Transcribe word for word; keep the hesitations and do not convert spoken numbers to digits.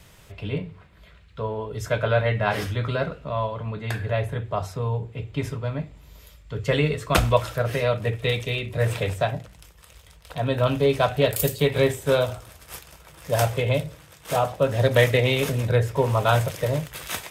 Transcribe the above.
के लिए। तो इसका कलर है डार्क ब्लू कलर और मुझे गिरा है सिर्फ पाँच सौ इक्कीस रुपये में। तो चलिए इसको अनबॉक्स करते हैं और देखते हैं कि ड्रेस कैसा है। अमेज़ॉन पे काफ़ी अच्छे अच्छे ड्रेस यहाँ पे हैं, तो आप घर बैठे ही इन ड्रेस को मंगा सकते हैं।